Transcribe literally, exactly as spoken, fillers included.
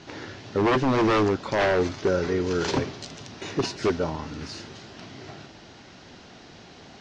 Originally they were called, uh, they were like Kistrodons.